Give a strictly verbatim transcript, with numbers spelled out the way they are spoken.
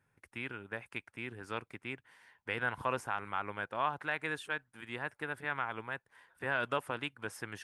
كتير ضحك كتير هزار كتير، بعيدا خالص عن المعلومات. اه هتلاقي كده شوية فيديوهات كده فيها معلومات، فيها اضافة ليك، بس مش